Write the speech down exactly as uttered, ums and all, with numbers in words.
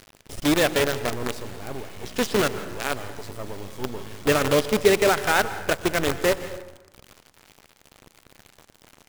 Vive apenas balones en el agua. Esto es una realidad ahora que se juega buen fútbol. Lewandowski tiene que bajar prácticamente